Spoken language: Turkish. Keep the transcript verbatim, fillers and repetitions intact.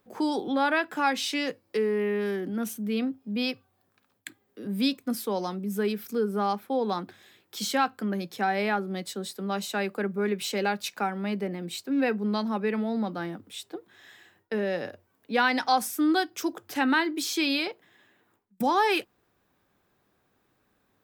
Kulara karşı e, nasıl diyeyim bir weakness'ı olan, bir zayıflığı, zaafı olan kişi hakkında hikaye yazmaya çalıştığımda aşağı yukarı böyle bir şeyler çıkarmayı denemiştim ve bundan haberim olmadan yapmıştım. Ee, yani aslında çok temel bir şeyi vay